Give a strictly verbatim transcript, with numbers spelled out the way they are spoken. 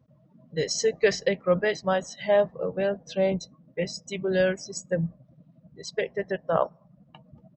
The circus acrobats must have a well-trained vestibular system, the spectator thought.